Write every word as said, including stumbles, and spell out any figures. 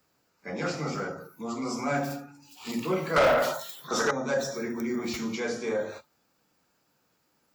Конечно же, нужно знать не только законодательство, регулирующее участие